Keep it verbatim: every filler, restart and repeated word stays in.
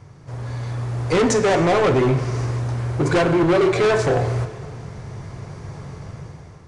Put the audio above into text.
Into that melody, we've got to be really careful.